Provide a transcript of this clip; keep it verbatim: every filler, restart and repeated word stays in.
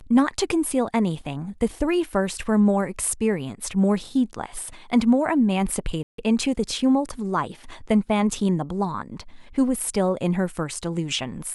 Not to conceal anything, the three first were more experienced, more heedless, and more emancipated into the tumult of life than Fantine the blonde, who was still in her first illusions.